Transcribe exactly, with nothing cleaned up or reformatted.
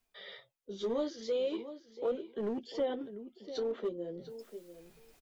Sursee und Luzern-Zofingen.